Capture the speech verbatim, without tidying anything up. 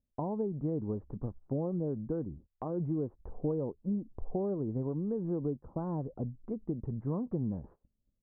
All they did was to perform their dirty, arduous toil, eat poorly. They were miserably clad, addicted to drunkenness.